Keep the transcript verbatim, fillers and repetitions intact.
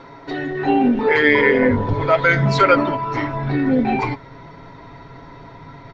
E una benedizione a tutti.